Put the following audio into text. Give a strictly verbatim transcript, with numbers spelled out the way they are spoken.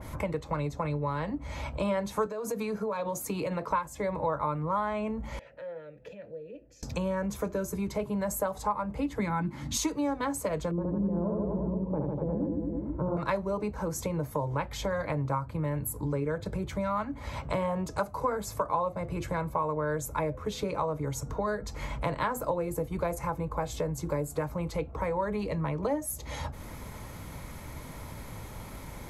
into twenty twenty-one. And for those of you who I will see in the classroom or online, um, can't wait. And for those of you taking this self-taught on Patreon, shoot me a message and let me know questions. Um, I will be posting the full lecture and documents later to Patreon. And of course, for all of my Patreon followers, I appreciate all of your support. And as always, if you guys have any questions, you guys definitely take priority in my list.